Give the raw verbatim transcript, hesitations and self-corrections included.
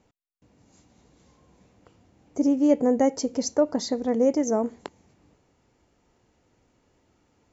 привет на датчике штока шевроле резо